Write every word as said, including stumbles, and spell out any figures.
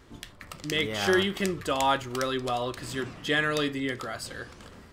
Make yeah. sure you can dodge really well, because you're generally the aggressor.